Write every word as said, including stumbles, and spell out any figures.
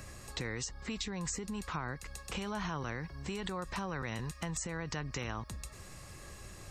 featuring Sydney Park, Kayla Heller, Theodore Pellerin, and Sarah Dugdale.